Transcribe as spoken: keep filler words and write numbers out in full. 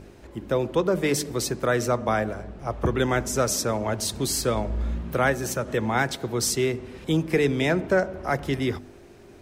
Então, toda vez que você traz à baila a problematização, a discussão, traz essa temática, você incrementa aquele